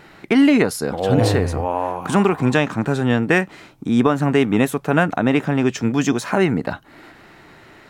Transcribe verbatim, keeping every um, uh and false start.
일, 이위였어요. 전체에서. 오, 그 정도로 굉장히 강타전이었는데 이번 상대인 미네소타는 아메리칸 리그 중부지구 사 위입니다.